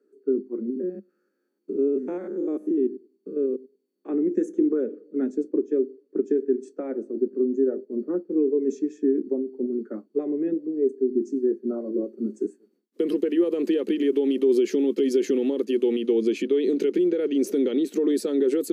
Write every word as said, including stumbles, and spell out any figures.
pornire. Dacă va fi anumite schimbări în acest proces, proces de licitare sau de prelungire a contractelor, vom ieși și vom comunica. La moment nu este o decizie finală luată în acest sens. Pentru perioada întâi aprilie două mii douăzeci și unu - treizeci și unu martie două mii douăzeci și doi, întreprinderea din stânga Nistrului s-a angajat să